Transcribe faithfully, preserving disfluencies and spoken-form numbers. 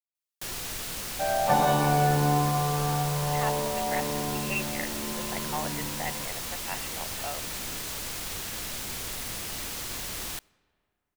Passive-aggressive behavior, the psychologist said in a professional post.